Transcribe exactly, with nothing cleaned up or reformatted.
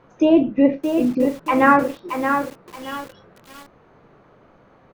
state drifted into anarchy, anarchy, anarchy.